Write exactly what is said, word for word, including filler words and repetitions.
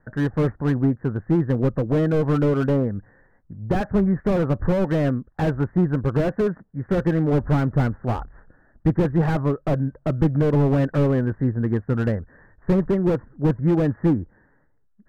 after your first three weeks of the season with the win over Notre Dame. That's when you start as a program, as the season progresses, you start getting more primetime slots because you have a, a, a big notable win early in the season against Notre Dame. Same thing with, with U N C.